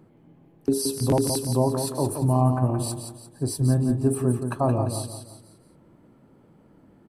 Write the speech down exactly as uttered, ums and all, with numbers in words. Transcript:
This box, box of markers has many different colors.